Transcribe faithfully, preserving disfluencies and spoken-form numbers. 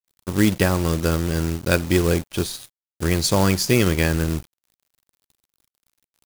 re-download them, and that'd be like just reinstalling Steam again, and